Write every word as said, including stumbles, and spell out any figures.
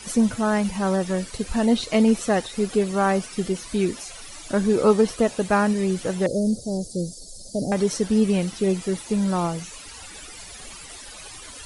is inclined, however, to punish any such who give rise to disputes, or who overstep the boundaries of their own classes and are disobedient to existing laws.